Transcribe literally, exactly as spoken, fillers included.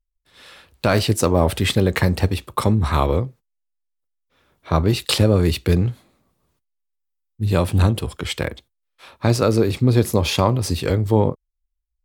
Da ich jetzt aber auf die Schnelle keinen Teppich bekommen habe, habe ich, clever wie ich bin, mich auf ein Handtuch gestellt. Heißt also, ich muss jetzt noch schauen, dass ich irgendwo